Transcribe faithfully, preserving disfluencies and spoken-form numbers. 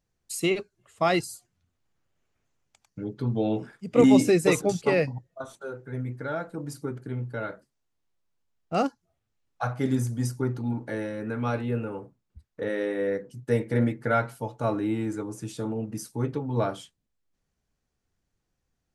seco que faz. Muito bom. E para E vocês aí, você como que toma é? bolacha creme crack ou biscoito creme crack? Hã? Aqueles biscoito, é, não é Maria, não. É, que tem creme crack Fortaleza, vocês chamam biscoito ou bolacha?